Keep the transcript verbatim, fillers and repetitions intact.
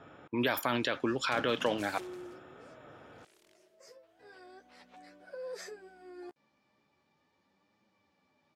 ผมอยากฟังจากคุณลูกค้าโดยตรงนะครับ